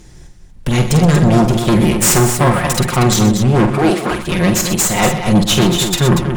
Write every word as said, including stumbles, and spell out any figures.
But I did not mean to carry it so far as to cause you real grief, my dearest, he said, in a changed tone.